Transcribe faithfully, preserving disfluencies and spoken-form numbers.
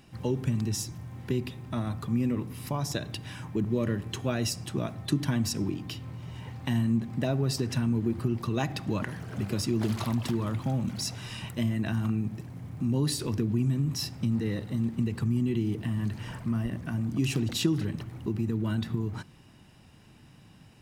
open this big uh, communal faucet with water twice, two, uh, two times a week. And that was the time where we could collect water because it wouldn't come to our homes. And um, most of the women in the in, in the community and my and usually children will be the ones who